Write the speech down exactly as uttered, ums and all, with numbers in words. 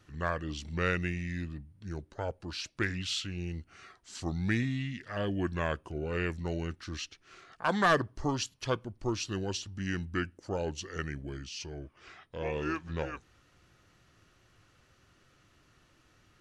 not as many, you know, proper spacing. For me, I would not go. I have no interest. I'm not a pers- type of person that wants to be in big crowds anyway, so uh, well, if, no. If,